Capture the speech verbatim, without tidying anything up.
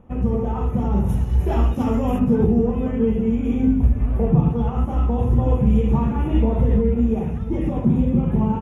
To doctors, doctor run to home remedy. Upper class, a box, no people, and the bottom every day. Get up people.